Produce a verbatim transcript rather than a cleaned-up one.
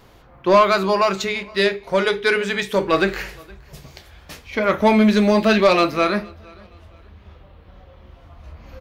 Doğalgaz boruları çekikti. Kolektörümüzü biz topladık. Şöyle kombimizin montaj bağlantıları.